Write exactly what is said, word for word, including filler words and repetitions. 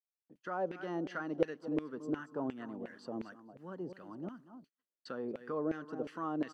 Drive again, trying to get it to move. It's not going anywhere. So I'm like, what is going on? So I go around to the front. I